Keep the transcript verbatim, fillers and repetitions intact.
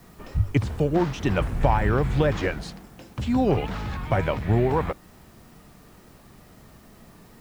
It's forged in the fire of legends, fueled by the roar of